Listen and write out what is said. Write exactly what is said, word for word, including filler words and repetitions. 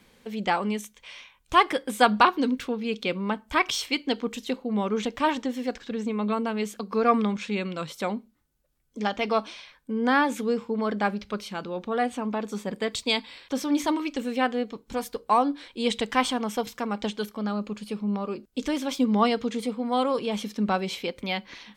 Davida. On jest tak zabawnym człowiekiem, ma tak świetne poczucie humoru, że każdy wywiad, który z nim oglądam, jest ogromną przyjemnością. Dlatego na zły humor Dawid Podsiadło. Polecam bardzo serdecznie. To są niesamowite wywiady, po prostu on i jeszcze Kasia Nosowska ma też doskonałe poczucie humoru. I to jest właśnie moje poczucie humoru i ja się w tym bawię świetnie.